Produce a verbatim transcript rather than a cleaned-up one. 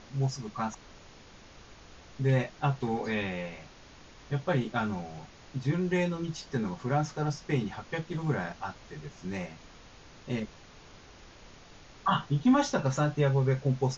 もうすぐ完成。で、あと、えー、やっぱり、あの、巡礼の道っていうのがフランスからスペインにはっぴゃくキロぐらいあってですね、えー、あ、行きましたか、サンティアゴ・でコンポス